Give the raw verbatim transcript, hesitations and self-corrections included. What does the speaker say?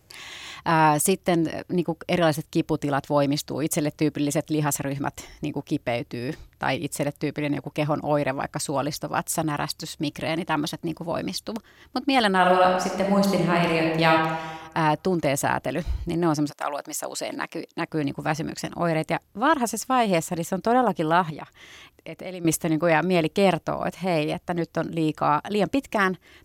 Ää, sitten niin kuin erilaiset kiputilat voimistuu, itselle tyypilliset lihasryhmät niin kuin kipeytyy tai itselle tyypillinen joku kehon oire, vaikka suolistovatsa, närästys, migreeni, tämmöiset niin kuin voimistuu. Mutta mielen alueella sitten muistinhäiriöt ja ää, tunteensäätely, niin ne on sellaiset alueet, missä usein näkyy, näkyy niin kuin väsymyksen oireet. Ja varhaisessa vaiheessa niin se on todellakin lahja, että elimistö niin kuin ja mieli kertoo, että hei, että nyt on liikaa, liian pitkään